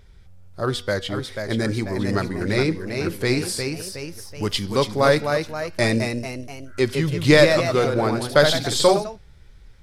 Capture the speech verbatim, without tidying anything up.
I respect you. I respect and you. then he will remember your name, your, name, your face, face, face what you what look you like, like, and, and, and if you, if you get, get a good one, especially because so